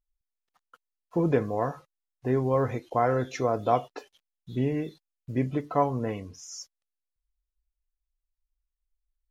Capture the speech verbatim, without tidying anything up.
Furthermore, they were required to adopt biblical names.